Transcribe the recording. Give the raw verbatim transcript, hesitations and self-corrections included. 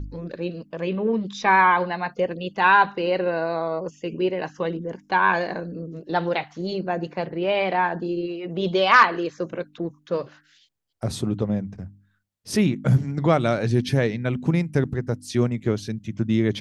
un rin- rinuncia a una maternità per eh, seguire la sua libertà ehm, lavorativa, di carriera, di, di ideali soprattutto. Assolutamente. Sì, guarda, cioè, in alcune interpretazioni che ho sentito dire